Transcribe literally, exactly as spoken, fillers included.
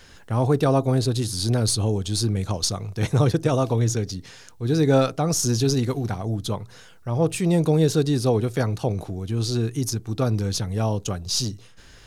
然后会调到工业设计，只是那个时候我就是没考上，对，然后就调到工业设计。我就是一个当时就是一个误打误撞，然后去念工业设计之后，我就非常痛苦，我就是一直不断的想要转系。